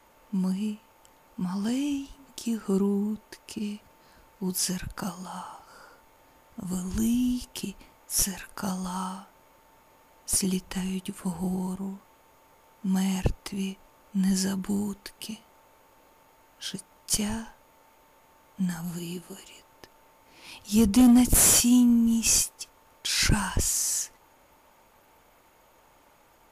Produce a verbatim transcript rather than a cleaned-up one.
Ми маленькі грудки у дзеркалах, великі дзеркала злітають вгору, мертві незабудки. Життя на виворіт, єдина цінність – час.